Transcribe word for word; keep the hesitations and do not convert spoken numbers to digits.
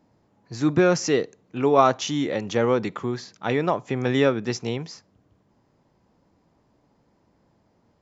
Zubir Said Loh Ah Chee and Gerald De Cruz are you not familiar with these names